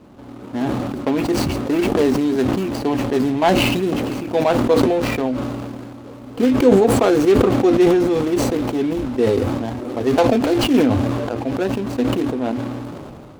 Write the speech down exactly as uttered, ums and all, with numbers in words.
né? Principalmente esses três pezinhos aqui, que são os pezinhos mais finos, que ficam mais próximos ao chão. O que, que eu vou fazer para poder resolver isso aqui? É a minha ideia, né? Mas ele tá completinho, ó. Tá completinho isso aqui, tá vendo?